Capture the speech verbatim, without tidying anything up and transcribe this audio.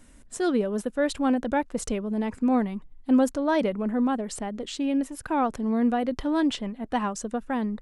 Sylvia was the first one at the breakfast table the next morning, and was delighted when her mother said that she and Missus Carleton were invited to luncheon at the house of a friend.